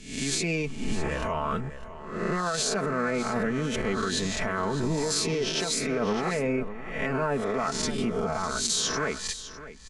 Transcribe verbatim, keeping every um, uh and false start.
You see, on, there are seven or eight other newspapers in town who will see it just the other way, and I've got to keep the balance straight.